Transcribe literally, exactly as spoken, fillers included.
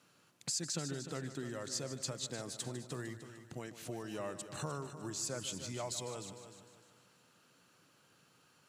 six hundred thirty-three yards, seven touchdowns, twenty-three point four yards per reception. He also has